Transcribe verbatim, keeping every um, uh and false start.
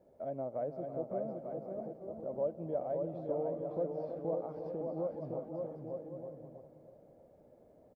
einer Reisegruppe. Da wollten wir eigentlich so kurz vor achtzehn Uhr im